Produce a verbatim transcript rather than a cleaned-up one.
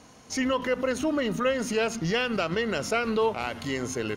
sino que presume influencias y anda amenazando a quien se le